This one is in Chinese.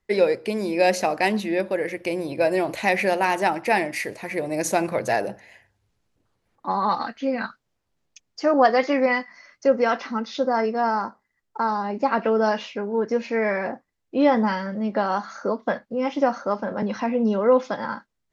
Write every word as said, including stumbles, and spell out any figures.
有给你一个小柑橘，或者是给你一个那种泰式的辣酱蘸着吃，它是有那个酸口在的。哦，这样。其实我在这边就比较常吃的一个呃亚洲的食物就是越南那个河粉，应该是叫河粉吧？你还是牛肉粉啊？